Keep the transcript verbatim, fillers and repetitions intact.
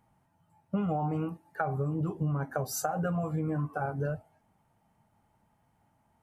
Um homem cavando uma calçada movimentada.